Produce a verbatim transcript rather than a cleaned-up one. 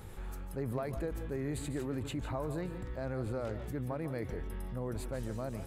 They've liked it. They used to get really cheap housing, and it was a good money maker. Nowhere to spend your money.